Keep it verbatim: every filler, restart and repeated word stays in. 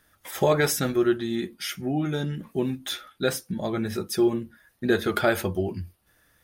Vorgestern wurde die Schwulen- und Lesbenorganisation in der Türkei verboten.